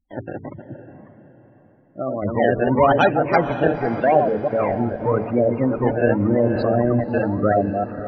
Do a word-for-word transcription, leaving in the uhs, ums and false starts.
Oh my God! And well, I, I just involved with um, for genesis and real science and um,